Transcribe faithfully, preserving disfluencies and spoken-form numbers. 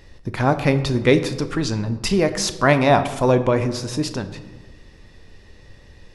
The car came to the gates of the prison and T X sprang out, followed by his assistant.